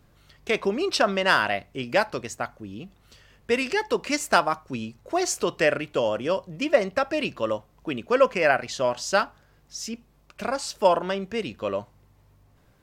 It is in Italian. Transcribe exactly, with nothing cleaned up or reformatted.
che comincia a menare il gatto che sta qui. Per il gatto che stava qui, questo territorio diventa pericolo. Quindi quello che era risorsa si trasforma in pericolo.